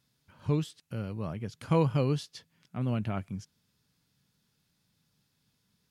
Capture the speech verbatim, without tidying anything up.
host, uh, well, I guess co-host. I'm the one talking.